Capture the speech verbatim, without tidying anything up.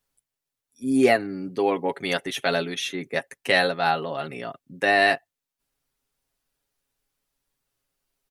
ilyen dolgok miatt is felelősséget kell vállalnia, de